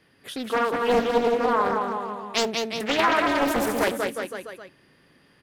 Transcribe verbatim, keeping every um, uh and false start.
She goes really, really long, and, and the reality is, is like, like, like, like, like